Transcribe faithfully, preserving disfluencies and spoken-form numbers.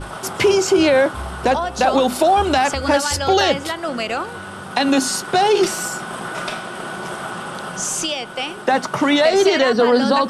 This piece here that, Ocho, that will form that has split. Es la número. And the space Siete, that's created as a result